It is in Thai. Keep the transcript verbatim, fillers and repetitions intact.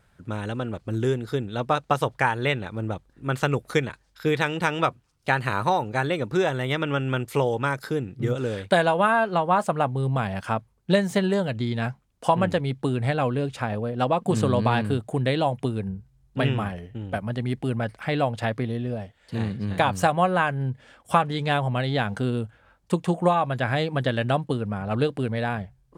มาแล้วมันแบบมันลื่นขึ้นแล้วประสบการณ์เล่นอ่ะมันแบบมันสนุกขึ้นอ่ะคือทั้งทั้งแบบการหาห้องการเล่นกับเพื่อนอะไรเงี้ยมันมันมันโฟลว์มากขึ้นเยอะเลยแต่เราว่าเราว่าสำหรับมือใหม่อ่ะครับเล่นเส้นเรื่องอ่ะดีนะเพราะมันจะมีปืนให้เราเลือกใช้เว้ยเราว่ากุศโลบายคือคุณได้ลองปืนใหม่ๆแบบมันจะมีปืนมาให้ลองใช้ไปเรื่อยๆกับแซลมอนรันความดีงามของมันอีกอย่างคือทุกๆรอบมันจะให้มันจะแรนดอมปืนมาเราเลือกปืนไม่ได้